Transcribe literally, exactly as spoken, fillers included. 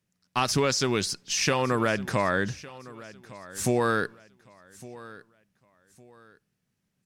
Atuesta was shown a red card for